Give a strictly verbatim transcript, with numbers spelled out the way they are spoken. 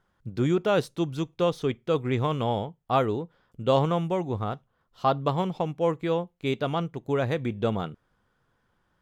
দুয়োটা স্তূপযুক্ত চৈত্যগৃহ ন আৰু দহ নম্বৰ গুহাত সাতবাহন সম্পৰ্কীয় কেইটামান টুকুৰাহে বিদ্যমান।